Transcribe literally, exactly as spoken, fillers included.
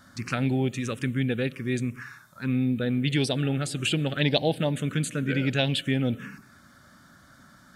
Die klang gut, die ist auf den Bühnen der Welt gewesen. In deinen Videosammlungen hast du bestimmt noch einige Aufnahmen von Künstlern, die ja. die Gitarren spielen. Und